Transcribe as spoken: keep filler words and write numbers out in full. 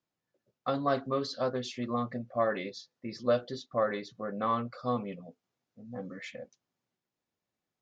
Unlike most other Sri Lankan parties, these leftist parties were non-communal in membership.